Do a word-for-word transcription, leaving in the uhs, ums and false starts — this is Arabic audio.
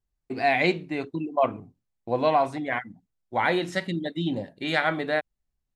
يبقى عد كل مره. والله العظيم يا عم. وعيل ساكن مدينه، ايه يا عم ده؟